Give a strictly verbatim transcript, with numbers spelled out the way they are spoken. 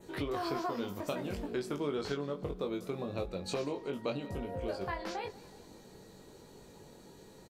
Closet con el baño. Este podría ser un apartamento en Manhattan. Solo el baño con el closet. Totalmente.